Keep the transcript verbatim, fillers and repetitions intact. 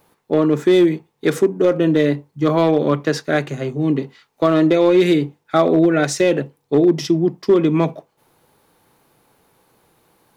o no feewi e fuɗɗorde nde Jehova o teskaaki hay hunde. Kono nde o yehi haa o wula seeɗa, o udditi wuttoli makko